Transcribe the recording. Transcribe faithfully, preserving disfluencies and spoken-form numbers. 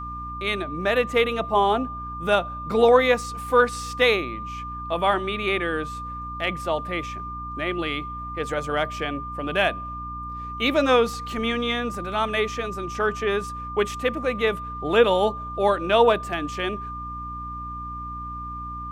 in meditating upon the glorious first stage of our mediator's exaltation, namely his resurrection from the dead. Even those communions and denominations and churches which typically give little or no attention